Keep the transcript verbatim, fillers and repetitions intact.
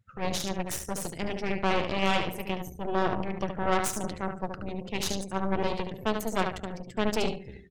Creation of explicit imagery by A I is against the law under the Harassment, Harmful Communications and Related Offences Act twenty twenty.